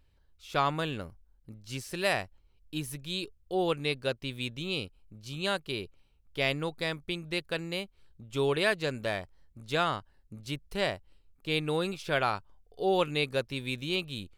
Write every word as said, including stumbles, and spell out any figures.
शामल न जिसलै इसगी होरनें गतिविधियें जि'यां के कैनो-कैंपिंग दे कन्नै जोड़ेआ जंदा ऐ जां जित्थै कैनोइंग छड़ा होरनें गतिविधियें गी